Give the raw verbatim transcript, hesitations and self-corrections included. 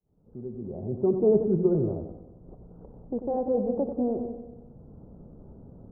de guerra. Então tem esses dois lados. E o senhor acredita que